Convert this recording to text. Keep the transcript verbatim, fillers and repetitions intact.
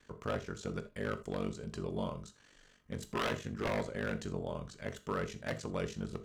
or pressure so that air flows into the lungs. Inspiration draws air into the lungs. Expiration, exhalation, is the